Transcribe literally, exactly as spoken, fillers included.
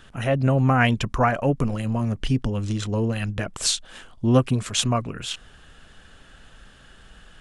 I had no mind to pry openly among the people of these lowland depths, looking for smugglers.